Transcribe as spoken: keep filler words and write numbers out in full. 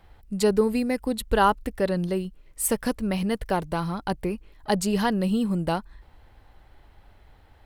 ਜਦੋਂ ਵੀ ਮੈਂ ਕੁੱਝ ਪ੍ਰਾਪਤ ਕਰਨ ਲਈ ਸਖ਼ਤ ਮਿਹਨਤ ਕਰਦਾ ਹਾਂ ਅਤੇ ਅਜਿਹਾ ਨਹੀਂ ਹੁੰਦਾ,